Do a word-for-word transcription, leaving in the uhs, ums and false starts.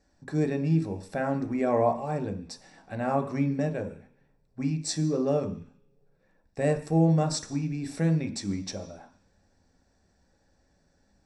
Good and evil found we are our island and our green meadow, we two alone. Therefore must we be friendly to each other.